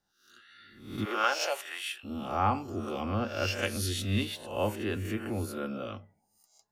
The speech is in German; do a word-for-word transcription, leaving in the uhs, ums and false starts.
Die gemeinschaftlichen Rahmenprogramme erstrecken sich nicht auf die Entwicklungsländer.